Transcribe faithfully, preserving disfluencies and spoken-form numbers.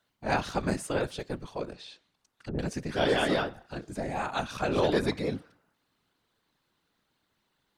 היה חמישה עשר אלף שקל בחודש. אני רציתי... זה היה היעד. זה היה החלום. של איזה גיל?